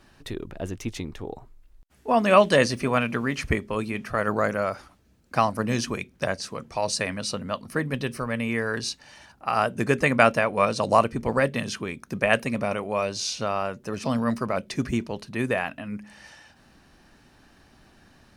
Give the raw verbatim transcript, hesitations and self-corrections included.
YouTube as a teaching tool? Well, in the old days, if you wanted to reach people, you'd try to write a column for Newsweek. That's what Paul Samuelson and Milton Friedman did for many years. Uh, the good thing about that was a lot of people read Newsweek. The bad thing about it was uh, there was only room for about two people to do that. And